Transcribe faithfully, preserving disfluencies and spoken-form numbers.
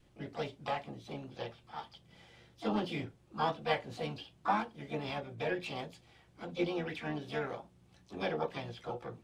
and replace it back in the same exact spot. So once you mount it back in the same spot, you're going to have a better chance of getting a return to zero, no matter what kind of scope or